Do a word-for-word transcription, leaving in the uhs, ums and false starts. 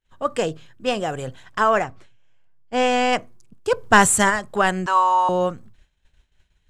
Ok, bien, Gabriel. Ahora, eh, ¿qué pasa cuando